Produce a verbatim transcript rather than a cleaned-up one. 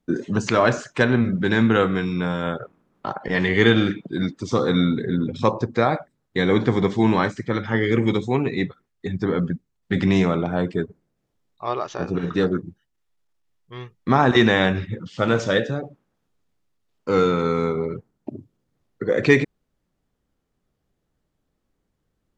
بس لو عايز تتكلم بنمرة من آه، يعني غير ال- الاتص- ال- الخط بتاعك، يعني لو انت فودافون وعايز تتكلم حاجة غير فودافون، يبقى هتبقى ب- بجنيه ولا حاجة كده. اه لا هتبقى ساعتها. الدقيقة بجنيه. مم. ما علينا يعني. فأنا ساعتها آه، كده كده